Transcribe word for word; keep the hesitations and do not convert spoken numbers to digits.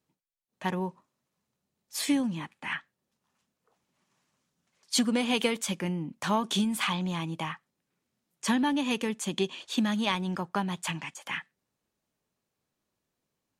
바로 수용이었다. 죽음의 해결책은 더 긴 삶이 아니다. 절망의 해결책이 희망이 아닌 것과 마찬가지다.